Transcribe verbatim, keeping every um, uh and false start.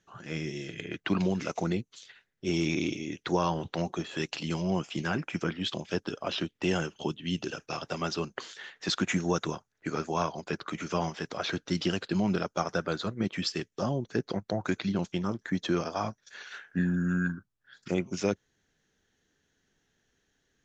et tout le monde la connaît. Et toi, en tant que fait client final, tu vas juste en fait acheter un produit de la part d'Amazon. C'est ce que tu vois toi. Tu vas voir en fait que tu vas en fait acheter directement de la part d'Amazon, mais tu sais pas en fait en tant que client final que tu auras l- exact.